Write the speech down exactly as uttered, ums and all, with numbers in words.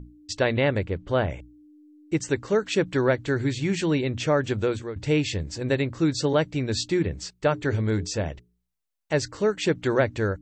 dynamic at play. It's the clerkship director who's usually in charge of those rotations, and that includes selecting the students, Doctor Hamoud said. As clerkship director,